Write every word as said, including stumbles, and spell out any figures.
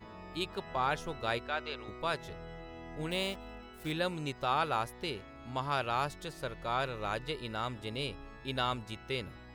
इक पार्श्व गायिका दे रूपा च, उ'नें फिल्म निताल आस्तै महाराश्ट्र सरकार राज्य इनाम जनेह् इनाम जित्ते न।